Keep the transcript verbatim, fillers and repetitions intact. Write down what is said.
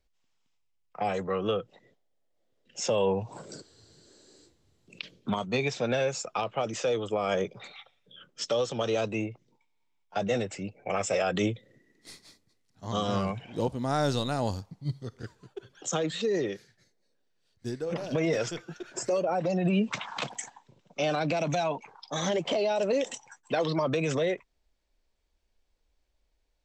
All right, bro, look. So, my biggest finesse, I'll probably say, was like, stole somebody's I D, identity, when I say I D. Oh, um, you open my eyes on that one. Type shit. Didn't know that. But yeah, stole the identity, and I got about one hundred K out of it. That was my biggest leg.